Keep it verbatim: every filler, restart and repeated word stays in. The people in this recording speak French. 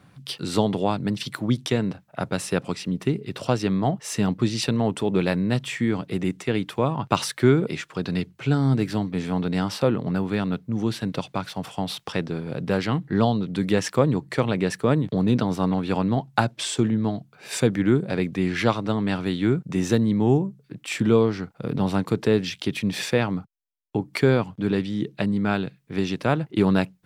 endroits, magnifiques week-ends à passer à proximité. Et troisièmement, c'est un positionnement autour de la nature et des territoires parce que, et je pourrais donner plein d'exemples, mais je vais en donner un seul, on a ouvert notre nouveau Center Parcs en France près de, d'Agen, Landes de Gascogne, au cœur de la Gascogne. On est dans un environnement absolument fabuleux avec des jardins merveilleux, des animaux. Tu loges dans un cottage qui est une ferme au cœur de la vie animale végétale et on a